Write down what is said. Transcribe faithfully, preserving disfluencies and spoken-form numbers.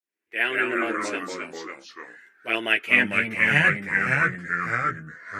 down in the mud zone. While my campaign had